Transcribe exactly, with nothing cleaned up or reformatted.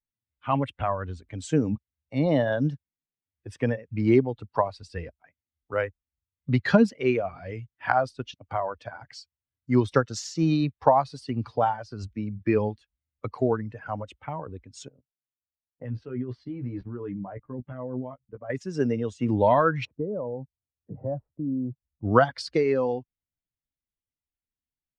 how much power does it consume, and it's going to be able to process A I, right? Because A I has such a power tax, you will start to see processing classes be built according to how much power they consume. And so you'll see these really micro power devices, and then you'll see large scale, hefty, rack scale